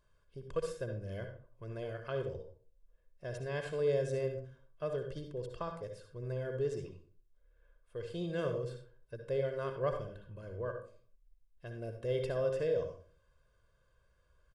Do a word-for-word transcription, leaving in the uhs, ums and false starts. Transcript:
He puts them there when they are idle, as naturally as in other people's pockets when they are busy. For he knows that they are not roughened by work, and that they tell a tale.